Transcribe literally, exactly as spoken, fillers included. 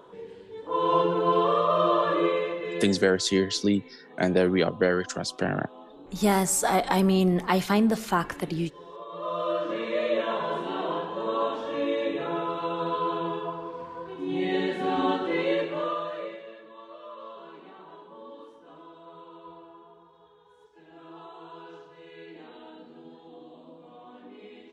things very seriously and that we are very transparent. Yes, I, I mean, I find the fact that you